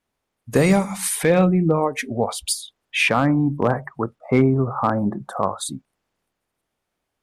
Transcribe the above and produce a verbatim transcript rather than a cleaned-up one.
They are fairly large wasps, shiny black with pale hind tarsi.